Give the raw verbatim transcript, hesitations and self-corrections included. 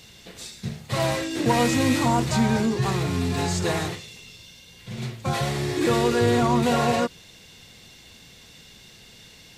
Wasn't hard to understand. You're the only